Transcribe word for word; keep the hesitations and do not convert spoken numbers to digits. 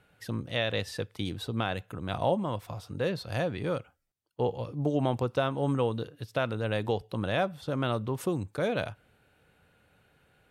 liksom är receptiv så märker de, ja men vad fasen, det är så här vi gör. Och, och bor man på ett område, ett ställe där det är gott om räv, så jag menar, då funkar ju det.